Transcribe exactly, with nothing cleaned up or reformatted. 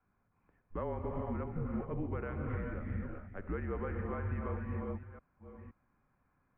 bawamba kugula kubu abo balangiza atwali babali bandi babu